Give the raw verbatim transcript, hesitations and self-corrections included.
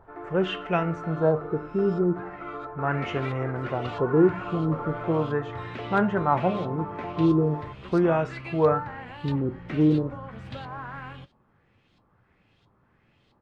Frischpflanzensäfte zu sich, manche nehmen ganze Wildpflanzen zu sich, manche machen eine Frühling, Frühjahrskur mit grünen